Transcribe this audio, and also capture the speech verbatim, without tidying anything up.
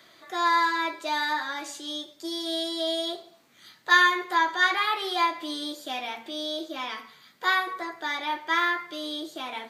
Kajashiki. Panta pararia pijara pijara. Panta para papi jara